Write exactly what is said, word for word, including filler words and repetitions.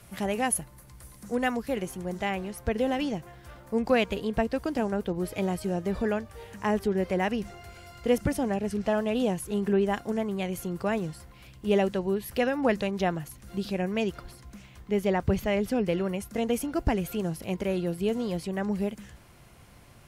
Franja de Gaza. Una mujer de cincuenta años perdió la vida. Un cohete impactó contra un autobús en la ciudad de Holon, al sur de Tel Aviv. Tres personas resultaron heridas, incluida una niña de cinco años, y el autobús quedó envuelto en llamas, dijeron médicos. Desde la puesta del sol de lunes, treinta y cinco palestinos, entre ellos diez niños y una mujer,